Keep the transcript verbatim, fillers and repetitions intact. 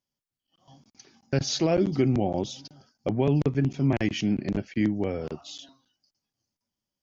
Their slogan was "A world of information in a few words".